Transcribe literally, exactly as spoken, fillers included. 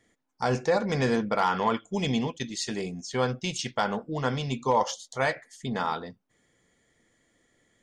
Al termine del brano alcuni minuti di silenzio anticipano una mini ghost track finale.